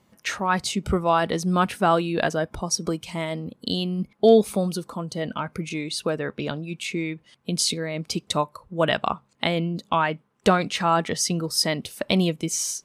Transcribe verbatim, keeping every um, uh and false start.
try to provide as much value as I possibly can in all forms of content I produce, whether it be on YouTube, Instagram, TikTok, whatever. And I don't charge a single cent for any of this